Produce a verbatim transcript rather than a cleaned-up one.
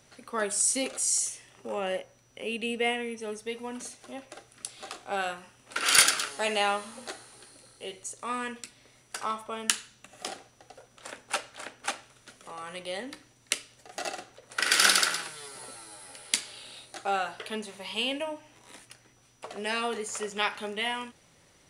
requires six, what, A D batteries, those big ones, yeah. Uh, right now, it's on, off button, on again. Uh, comes with a handle. No, this does not come down.